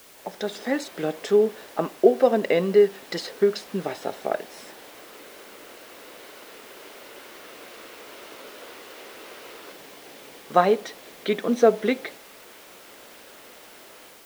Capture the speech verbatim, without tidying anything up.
auf das Felsplateau am oberen Ende des höchsten Wasserfalls. Weit geht unser Blick